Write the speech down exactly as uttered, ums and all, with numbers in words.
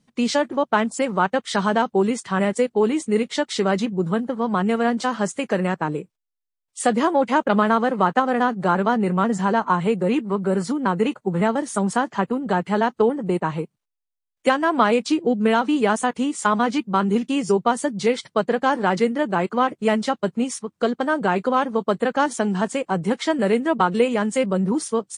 T shirt व पॅन्टचे वाटप Shahada police ठाण्याचे पोलीस निरीक्षक शिवाजी बुधवंत व मान्यवरांच्या हस्ते करण्यात आले। सध्या मोठ्या प्रमाणावर वातावरणात गारवा निर्माण झाला आहे। गरीब व गरजू नागरिक उघड्यावर संसार थाटून गाठ्याला तोंड देत आहेत। त्यांना मायेची ऊब मिळावी यासाठी सामाजिक बांधिलकी जोपासत ज्येष्ठ पत्रकार राजेंद्र गायकवाड यांच्या पत्नी स्व कल्पना गायकवाड व पत्रकार संघाचे अध्यक्ष नरेंद्र बागले यांचे बंधू स्व